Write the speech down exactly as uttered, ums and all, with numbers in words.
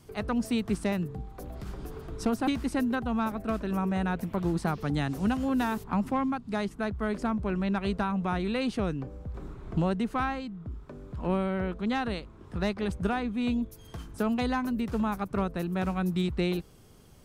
Etong Citizen. So sa Citizen na to mga ka-throttle, mamaya natin pag-uusapan yan. Unang-una, ang format guys, like for example, may nakita kang violation, modified, or kunyari, reckless driving. So ang kailangan dito mga ka-throttle, meron kang detail